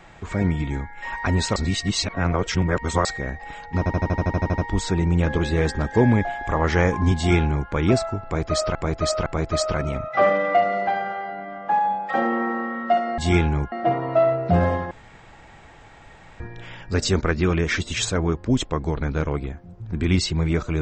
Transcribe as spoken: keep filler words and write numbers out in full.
фамилию. Они сошлись, она очень жесткая. Напутствовали меня друзья и знакомые, провожая недельную поездку по этой, стра... по этой, стра... по этой стране. Недельную. Затем проделали шестичасовой путь по горной дороге. В Тбилиси мы въехали